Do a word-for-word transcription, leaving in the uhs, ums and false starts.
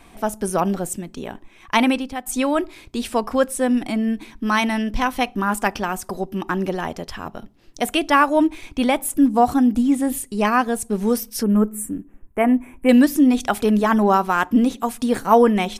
was Besonderes mit dir. Eine Meditation, die ich vor kurzem in meinen Perfect Masterclass Gruppen angeleitet habe. Es geht darum, die letzten Wochen dieses Jahres bewusst zu nutzen. Denn wir müssen nicht auf den Januar warten, nicht auf die Rauhnächte,